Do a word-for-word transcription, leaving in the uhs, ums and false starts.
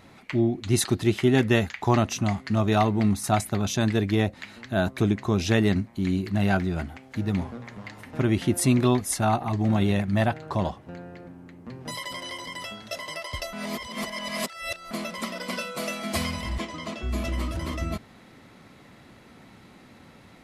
U Disco tri hiljade konačno novi album sastava Šenderg je e, toliko željen i najavljivan. Idemo. Prvi hit single sa albuma je Merak Kolo.